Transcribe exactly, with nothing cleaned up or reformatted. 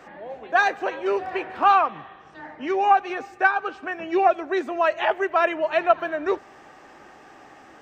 That's what you've become. You are the establishment, and you are the reason why everybody will end up in a new